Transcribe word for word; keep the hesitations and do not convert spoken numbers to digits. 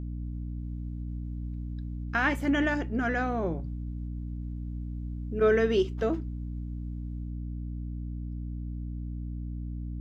Ah, ese no lo, no lo, no lo he visto.